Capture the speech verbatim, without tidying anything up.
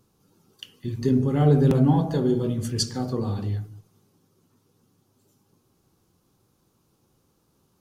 Il temporale della notte aveva rinfrescato l'aria.